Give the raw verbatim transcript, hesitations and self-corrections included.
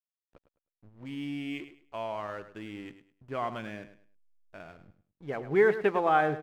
we are the dominant. Um, yeah, we're civilized.